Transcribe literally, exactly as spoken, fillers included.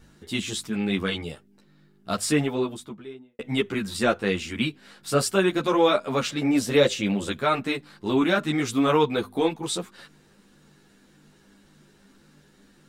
Отечественной войне. Оценивало выступление непредвзятое жюри, в составе которого вошли незрячие музыканты, лауреаты международных конкурсов,